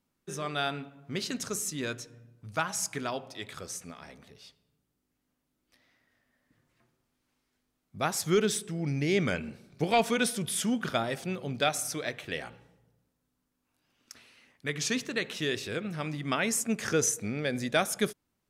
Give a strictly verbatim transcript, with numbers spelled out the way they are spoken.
sondern mich interessiert, was glaubt ihr Christen eigentlich? Was würdest du nehmen? Worauf würdest du zugreifen, um das zu erklären? In der Geschichte der Kirche haben die meisten Christen, wenn sie das gefragt